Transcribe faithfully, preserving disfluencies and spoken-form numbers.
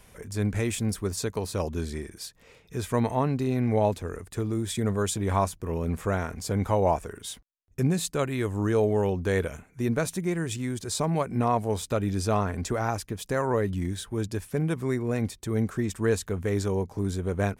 in patients with sickle cell disease is from Ondine Walter of Toulouse University Hospital in France and co-authors. In this study of real-world data, the investigators used a somewhat novel study design to ask if steroid use was definitively linked to increased risk of vaso-occlusive event